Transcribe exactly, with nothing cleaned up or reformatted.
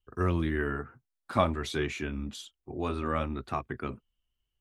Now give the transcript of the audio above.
earlier conversations was around the topic of